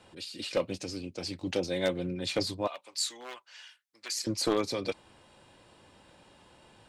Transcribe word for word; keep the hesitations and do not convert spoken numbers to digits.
Ich, ich glaube nicht, dass ich, dass ich guter Sänger bin. Ich versuche mal ab und zu ein bisschen zu, zu